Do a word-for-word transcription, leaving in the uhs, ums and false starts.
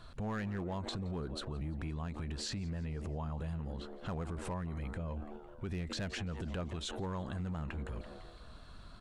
Or in your walks in the woods will you be likely to see many of the wild animals, however far you may go, with the exception of the Douglas squirrel and the mountain goat.